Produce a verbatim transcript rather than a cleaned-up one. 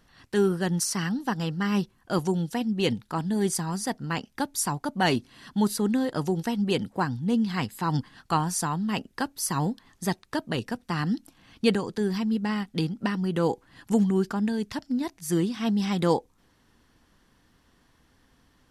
Từ gần sáng và ngày mai, ở vùng ven biển có nơi gió giật mạnh cấp sáu, cấp bảy. Một số nơi ở vùng ven biển Quảng Ninh, Hải Phòng có gió mạnh cấp sáu, giật cấp bảy, cấp tám. Nhiệt độ từ hai mươi ba đến ba mươi độ, vùng núi có nơi thấp nhất dưới hai mươi hai độ.